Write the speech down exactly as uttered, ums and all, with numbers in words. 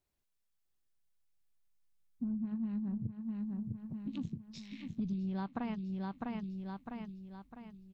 Jadi lapar ya, jadi lapar ya, jadi lapar ya, jadi lapar ya.